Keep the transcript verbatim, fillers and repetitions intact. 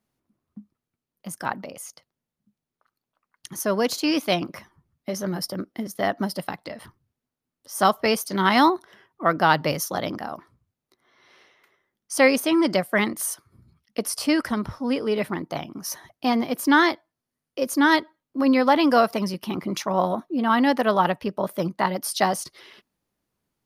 is God-based. So which do you think is the most is the most effective? Self-based denial or God-based letting go? So are you seeing the difference? It's two completely different things. And it's not, it's not when you're letting go of things you can't control. You know, I know that a lot of people think that it's just